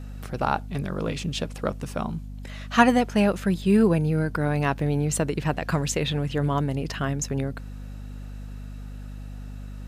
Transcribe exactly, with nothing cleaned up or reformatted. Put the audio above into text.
for that in their relationship throughout the film. How did that play out for you when you were growing up? I mean, you said that you've had that conversation with your mom many times when you were